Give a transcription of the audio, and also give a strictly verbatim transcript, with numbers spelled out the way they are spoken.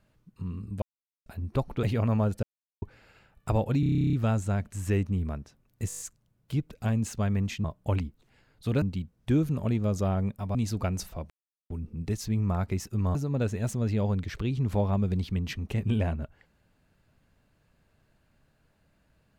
war ein Doktor, ich auch nochmal dazu. Aber Oliver sagt selten jemand. Es gibt ein, zwei Menschen, Olli. So, die dürfen Oliver sagen, aber nicht so ganz verbunden. Deswegen mag ich es immer. Das ist immer das Erste, was ich auch in Gesprächen vorhabe, wenn ich Menschen kennenlerne.